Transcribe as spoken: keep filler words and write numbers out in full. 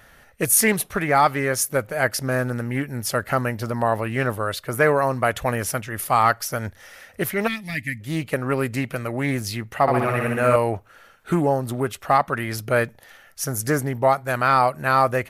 It seems pretty obvious that the X-Men and the mutants are coming to the Marvel Universe because they were owned by twentieth Century Fox. And if you're not like a geek and really deep in the weeds, you probably don't even know who owns which properties. But since Disney bought them out, now they